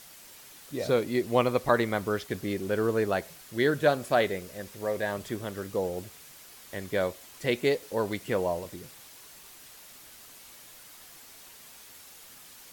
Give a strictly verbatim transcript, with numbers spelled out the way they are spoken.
Yeah. So you, one of the party members could be literally like, we're done fighting, and throw down two hundred gold and go, take it or we kill all of you.